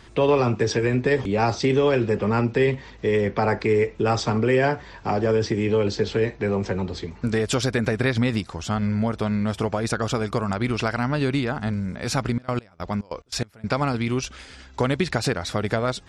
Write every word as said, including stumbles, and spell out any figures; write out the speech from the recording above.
Todo el antecedente ya ha sido el detonante eh, para que la Asamblea haya decidido el cese de don Fernando Simón. De hecho, setenta y tres médicos han muerto en nuestro país a causa del coronavirus, la gran mayoría en esa primera oleada, cuando se enfrentaban al virus con EPIs caseras fabricadas